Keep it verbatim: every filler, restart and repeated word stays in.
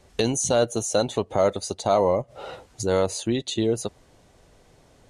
Inside the central part of the tower, there are three tiers of